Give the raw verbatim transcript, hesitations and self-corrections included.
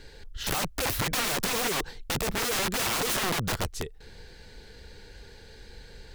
শার্টটার fitting এত ভালো, এটা পরে আমাকে আরো সুন্দর দেখাচ্ছে।